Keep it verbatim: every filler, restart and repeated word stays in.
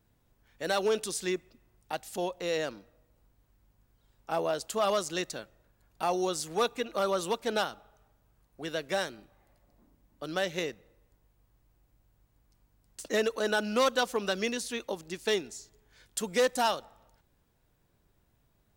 And I went to sleep at four A M I was, two hours later, I was, working, I was woken up with a gun on my head. And, and an order from the Ministry of Defense to get out.